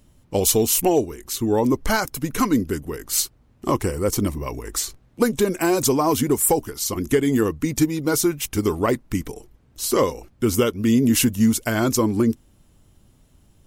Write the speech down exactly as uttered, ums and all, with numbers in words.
Also small wigs who are on the path to becoming bigwigs. Okay, that's enough about wigs. LinkedIn Ads allows you to focus on getting your B two B message to the right people. So, does that mean you should use ads on LinkedIn?